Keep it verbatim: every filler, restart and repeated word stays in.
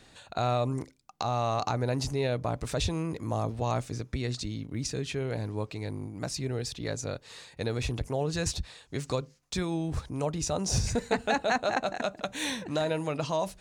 Um, uh, I'm an engineer by profession. My wife is a PhD researcher and working in Massey University as a innovation technologist. We've got two naughty sons, nine and one and a half.